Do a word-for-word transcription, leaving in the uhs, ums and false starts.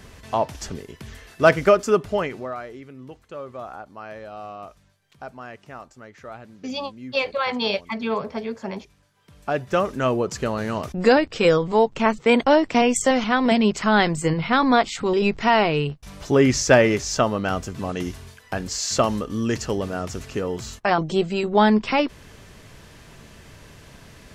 up to me. Like, it got to the point where I even looked over at my uh, at my account to make sure I hadn't been muted. I don't know what's going on. Go kill Vorkath then. Okay, so how many times and how much will you pay? Please say some amount of money and some little amount of kills. I'll give you one K.